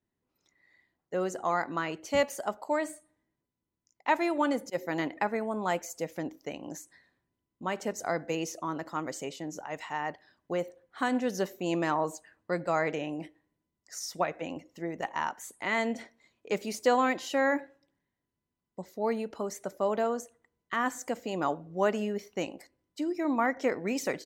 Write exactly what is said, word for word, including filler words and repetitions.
Those are my tips. Of course, everyone is different and everyone likes different things. My tips are based on the conversations I've had with hundreds of females regarding swiping through the apps. And if you still aren't sure, before you post the photos, ask a female, what do you think? Do your market research.